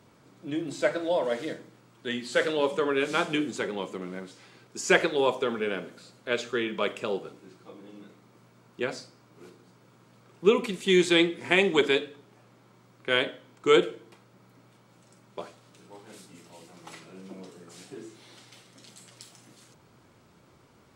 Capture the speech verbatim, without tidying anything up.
Newton's second law right here. The second law of thermodynamics, not Newton's second law of thermodynamics, the second law of thermodynamics, as created by Kelvin. Yes? A little confusing. Hang with it. Okay? Good? Bye.